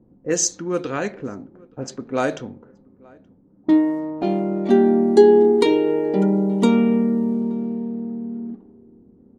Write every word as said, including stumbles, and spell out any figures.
Es-Dur-Dreiklang als Begleitung.